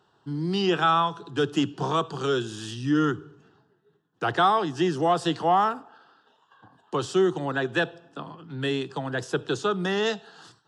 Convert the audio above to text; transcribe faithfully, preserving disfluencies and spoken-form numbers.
miracle de tes propres yeux. D'accord? Ils disent voir, c'est croire. Pas sûr qu'on adepte, mais qu'on accepte ça, mais